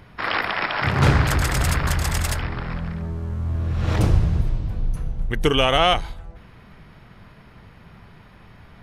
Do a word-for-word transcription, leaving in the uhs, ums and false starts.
మిత్రులారా,